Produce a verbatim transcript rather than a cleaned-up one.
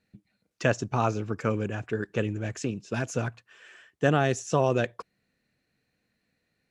tested positive for COVID after getting the vaccine. So that sucked. Then I saw that